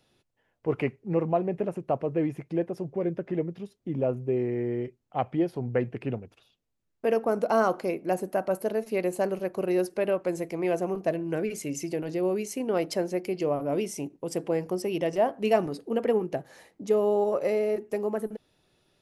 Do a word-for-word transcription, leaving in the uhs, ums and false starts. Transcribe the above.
Porque normalmente las etapas de bicicleta son cuarenta kilómetros y las de a pie son veinte kilómetros. Pero cuando, ah, ok, las etapas te refieres a los recorridos, pero pensé que me ibas a montar en una bici. Si yo no llevo bici, no hay chance de que yo haga bici. O se pueden conseguir allá. Digamos, una pregunta. Yo eh, tengo más